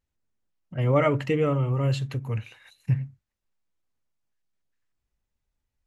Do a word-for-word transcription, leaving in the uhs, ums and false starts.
أي ورقة واكتبي ورايا ست الكل.